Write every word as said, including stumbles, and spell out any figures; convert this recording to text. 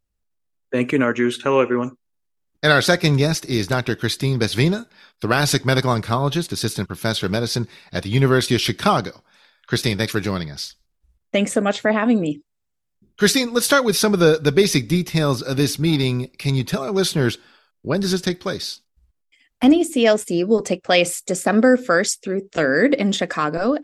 Thank you, Narjust. Hello, everyone. And our second guest is Doctor Christine Besvina, thoracic medical oncologist, assistant professor of medicine at the University of Chicago. Christine, thanks for joining us. Thanks so much for having me. Christine, let's start with some of the, the basic details of this meeting. Can you tell our listeners, when does this take place? N A C L C will take place December first through third in Chicago